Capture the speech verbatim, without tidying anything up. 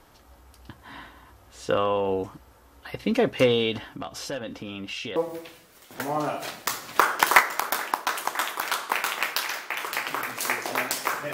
So I think I paid about seventeen. Shit. Come on up.